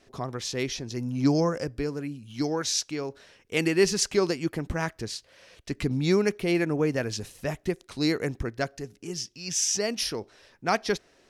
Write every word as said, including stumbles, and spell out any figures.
conversations and your ability, your skill, and it is a skill that you can practice, to communicate in a way that is effective, clear, and productive is essential, not just